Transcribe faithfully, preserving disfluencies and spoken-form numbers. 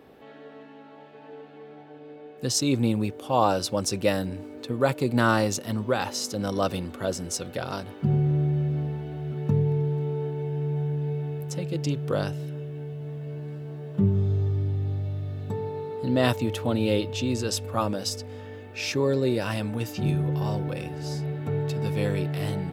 This evening we pause once again to recognize and rest in the loving presence of God. Take a deep breath. In Matthew twenty-eight, Jesus promised, "Surely I am with you always, to the very end